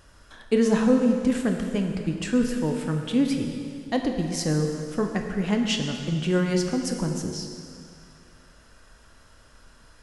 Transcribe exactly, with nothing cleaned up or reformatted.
It is a wholly different thing to be truthful from duty, and to be so from apprehension of injurious consequences.